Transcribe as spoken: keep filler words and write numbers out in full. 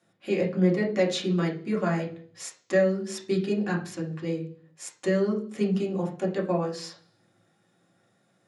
He admitted that she might be right, still speaking absently, still thinking of the divorce.